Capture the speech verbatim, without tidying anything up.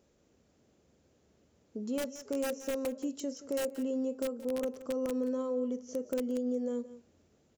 детская соматическая клиника город коломна улица калинина